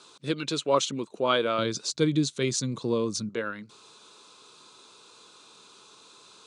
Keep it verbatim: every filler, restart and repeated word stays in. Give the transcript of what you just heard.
The hypnotist watched him with quiet eyes, studied his face and clothes and bearing.